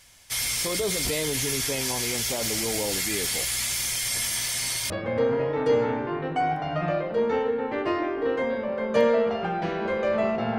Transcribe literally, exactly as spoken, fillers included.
so it doesn't damage anything on the inside of the wheel well of the vehicle.